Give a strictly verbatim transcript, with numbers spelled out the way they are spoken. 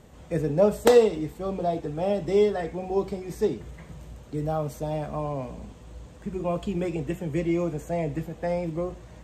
It's enough said, you feel me? Like, the man dead, like, what more can you say? You know what I'm saying? Um, people gonna keep making different videos and saying different things, bro.